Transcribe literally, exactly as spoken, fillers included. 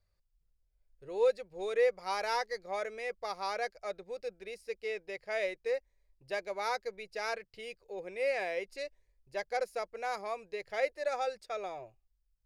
रोज भोरे भाड़ाक घरमे पहाड़क अद्भुत दृश्यकेँ देखैत जगबाक विचार ठीक ओहने अछि जकर सपना हम देखैत रहल छलहुँ।